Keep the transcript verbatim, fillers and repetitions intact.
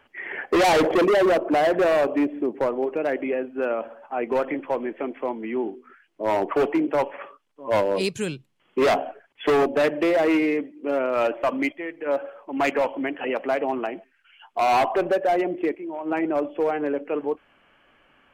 Yeah, actually I applied uh, this for voter I D as uh, I got information from you uh, fourteenth of uh, April. Yeah, so that day I uh, submitted uh, my document. I applied online. Uh, after that I am checking online also an electoral vote